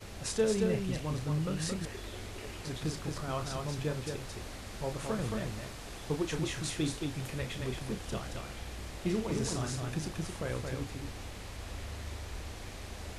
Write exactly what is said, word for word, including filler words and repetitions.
A sturdy neck is one of the most significant of physical prowess and longevity, while the frail neck, of which we should speak in connection with width time, is always a sign of physical frailty.